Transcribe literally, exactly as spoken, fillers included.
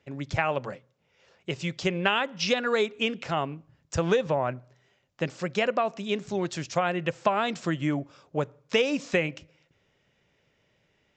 and recalibrate. If you cannot generate income to live on, then forget about the influencers trying to define for you what they think